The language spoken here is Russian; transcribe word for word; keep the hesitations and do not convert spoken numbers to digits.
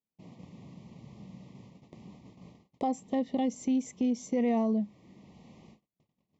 поставь российские сериалы